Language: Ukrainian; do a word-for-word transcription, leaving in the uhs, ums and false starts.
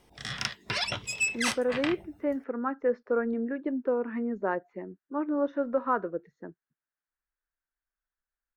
Не передається ця інформація стороннім людям та організаціям. Можна лише здогадуватися.